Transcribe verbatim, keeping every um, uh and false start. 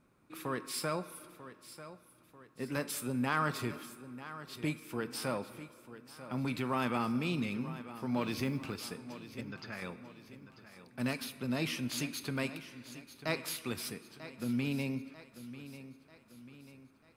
for itself. It lets the narrative speak for itself, and we derive our meaning from what is implicit in the tale. An explanation seeks to make explicit the meaning